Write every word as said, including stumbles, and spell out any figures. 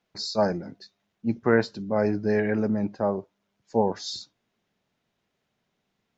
silent, impressed by their elemental force.